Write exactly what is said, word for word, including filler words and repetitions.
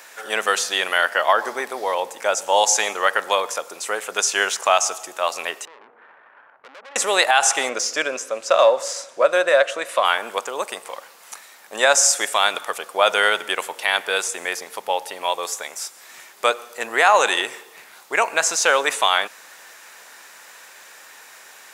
university in America, arguably the world. You guys have all seen the record low acceptance rate for this year's class of two thousand eighteen. But nobody's really asking the students themselves whether they actually find what they're looking for. And yes, we find the perfect weather, the beautiful campus, the amazing football team, all those things. But in reality, we don't necessarily find